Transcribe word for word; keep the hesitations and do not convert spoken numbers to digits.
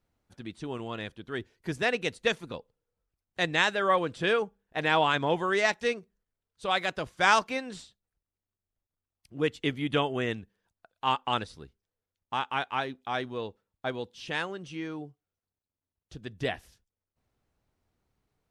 to be two and one after three, because then it gets difficult. And now they're oh and two, and now I'm overreacting. So I got the Falcons, which if you don't win, uh, honestly, I, I, I will I will challenge you to the death